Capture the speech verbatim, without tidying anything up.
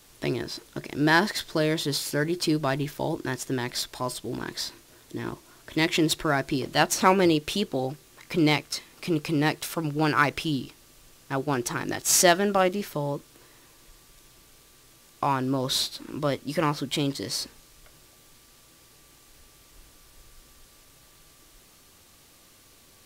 thing is, okay, max players is thirty-two by default, and that's the max possible max. Now, connections per I P, that's how many people connect, can connect from one I P at one time. That's seven by default on most, but you can also change this.